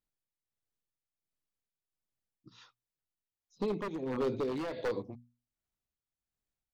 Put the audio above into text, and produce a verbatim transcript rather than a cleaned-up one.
Sì, poi in teoria poi